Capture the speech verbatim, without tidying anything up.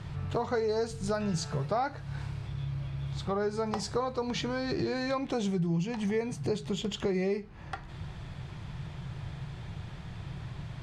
trochę jest za nisko, tak? Skoro jest za nisko, no to musimy ją też wydłużyć, więc też troszeczkę jej